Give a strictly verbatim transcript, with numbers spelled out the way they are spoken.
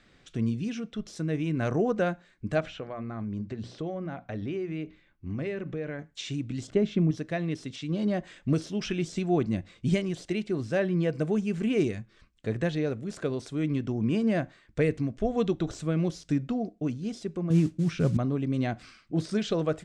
что не вижу тут сыновей народа, давшего нам Мендельсона, Олеви, Мейербера, чьи блестящие музыкальные сочинения мы слушали сегодня. И я не встретил в зале ни одного еврея. Когда же я высказал свое недоумение по этому поводу, то к своему стыду, о, если бы мои уши обманули меня, услышал в ответ